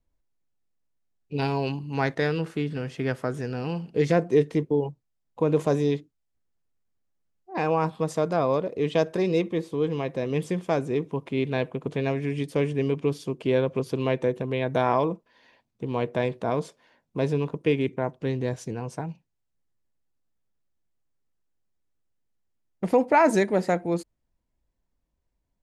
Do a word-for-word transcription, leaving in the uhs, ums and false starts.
Não, Muay Thai eu não fiz, não cheguei a fazer, não. Eu já, eu, tipo, quando eu fazia. É uma arte marcial da hora. Eu já treinei pessoas de Muay Thai, mesmo sem fazer, porque na época que eu treinava Jiu-Jitsu, eu ajudei meu professor, que era professor de Muay Thai também, a dar aula de Muay Thai e tal. Mas eu nunca peguei pra aprender assim, não, sabe? Mas foi um prazer conversar com você.